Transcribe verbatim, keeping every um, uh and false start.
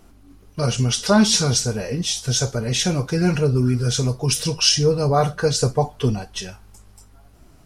Les mestrances d'Arenys desapareixen o queden reduïdes a la construcció de barques de poc tonatge.